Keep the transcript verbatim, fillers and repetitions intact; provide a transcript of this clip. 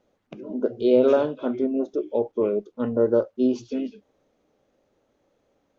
The airline continues to operate under the Eastern